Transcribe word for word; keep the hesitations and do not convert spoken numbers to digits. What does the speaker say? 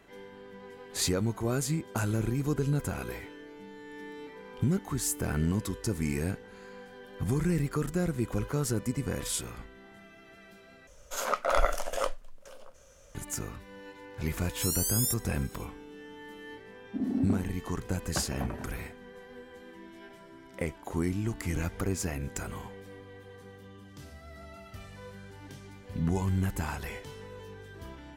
Siamo quasi all'arrivo del Natale. Ma quest'anno, tuttavia, vorrei ricordarvi qualcosa di diverso. Li faccio da tanto tempo, ma ricordate sempre, è quello che rappresentano. Buon Natale!